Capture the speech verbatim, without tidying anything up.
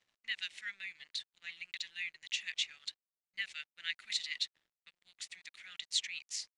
Never for a moment while I lingered alone in the churchyard, never when I quitted it, or walked through the crowded streets.